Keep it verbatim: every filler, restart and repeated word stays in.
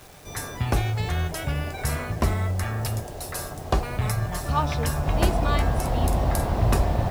Now caution, please mind the speed